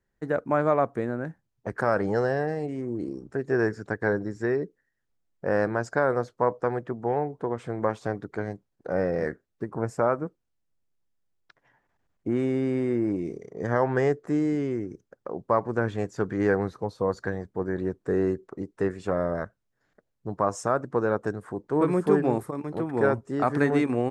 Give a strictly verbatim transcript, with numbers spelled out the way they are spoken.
Ainda- Mas vale a pena, né? É carinho, né? E tô entendendo o que você tá querendo dizer. É, mas, cara, nosso papo tá muito bom. Tô gostando bastante do que a gente é, tem conversado. E realmente o papo da gente sobre alguns consórcios que a gente poderia ter e teve já no passado e poderá ter no Foi futuro muito foi bom, foi muito muito bom. criativo e Aprendi muito. muito.